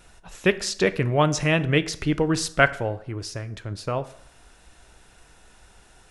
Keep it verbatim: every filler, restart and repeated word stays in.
A thick stick in one's hand makes people respectful, he was saying to himself.